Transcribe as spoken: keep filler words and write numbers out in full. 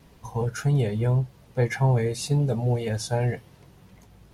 和春野樱被称为新的木叶三忍。